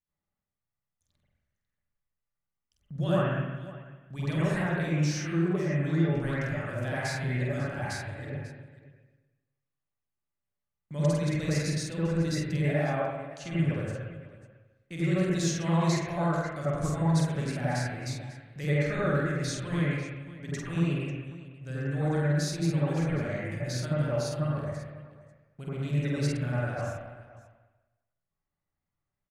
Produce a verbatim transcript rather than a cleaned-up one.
One, we don't have a true and real breakdown of vaccinated and unvaccinated. Most of these places still put this data out cumulative. If you look at the strongest arc of performance for these vaccines, they occurred in the spring between the northern seasonal winter wave and the Sun Belt summer wave, when we needed the least amount of health.